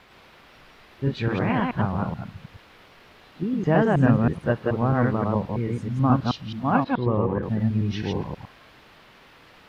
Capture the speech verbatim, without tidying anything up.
The giraffe, however, he does notice that the water level is much, much lower than usual.